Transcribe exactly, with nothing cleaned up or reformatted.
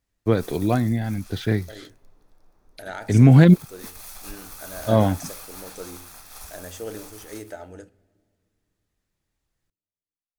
وقت أونلاين يعني أنت شايف. أيوه. أنا عكسك في المهم النقطة دي. إمم، أنا أنا آه. عكسك في النقطة دي. أنا شغلي ما فيهوش أي تعاملات